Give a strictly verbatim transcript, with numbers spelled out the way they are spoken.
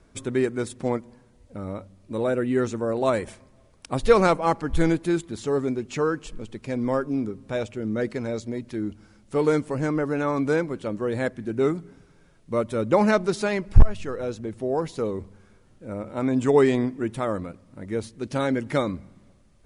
to be at this point, uh, the latter years of our life. I still have opportunities to serve in the church. Mister Ken Martin, the pastor in Macon, has me to fill in for him every now and then, which I'm very happy to do. But uh, don't have the same pressure as before, so uh, I'm enjoying retirement. I guess the time had come.